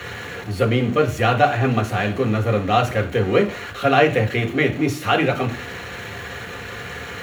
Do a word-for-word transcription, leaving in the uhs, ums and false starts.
زمین پر زیادہ اہم مسائل کو نظر انداز کرتے ہوئے خلائی تحقیق میں اتنی ساری رقم